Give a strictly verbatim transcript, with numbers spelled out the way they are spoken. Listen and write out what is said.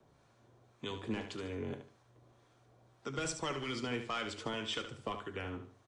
you'll connect to the internet. The best part of Windows ninety-five is trying to shut the fucker down.